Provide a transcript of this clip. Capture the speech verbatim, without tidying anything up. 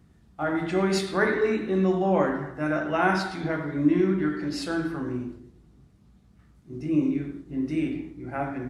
I rejoice greatly in the Lord that at last you have renewed your concern for me. Indeed, you, indeed, you have been